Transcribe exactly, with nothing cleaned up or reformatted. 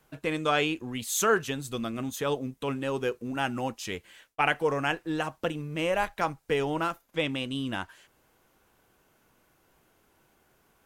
teniendo ahí Resurgence, donde han anunciado un torneo de una noche para coronar la primera campeona femenina.